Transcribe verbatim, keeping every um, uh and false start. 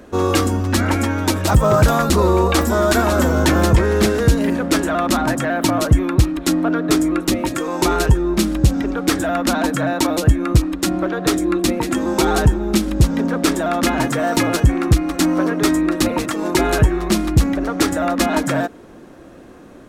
I for don't go, I for don't run away. It's the love I care for you, but don't use me to my loo. It's the love I care for you, but don't use me to my loo. It's the love I care for you, but don't use me to my loo. It's the love I care.